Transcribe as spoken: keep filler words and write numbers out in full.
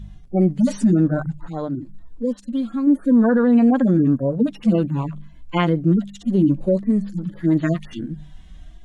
And this member of Parliament was to be hung for murdering another member, which no doubt added much to the importance of the transaction.